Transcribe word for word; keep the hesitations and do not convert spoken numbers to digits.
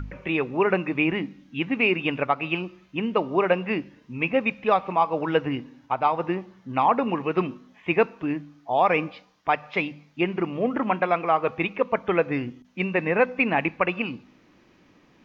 பற்றிய ஊரடங்கு வேறு, இது வேறு என்ற வகையில் இந்த ஊரடங்கு மிக வித்தியாசமாக உள்ளது. அதாவது நாடு முழுவதும் சிகப்பு, ஆரஞ்சு, பச்சை என்று மூன்று மண்டலங்களாக பிரிக்கப்பட்டுள்ளது. இந்த நிறத்தின் அடிப்படையில்